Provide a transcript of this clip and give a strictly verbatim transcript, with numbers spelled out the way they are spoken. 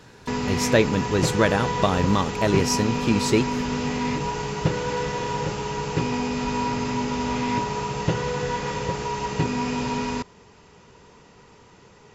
A statement was read out by Mark Ellison, Q C.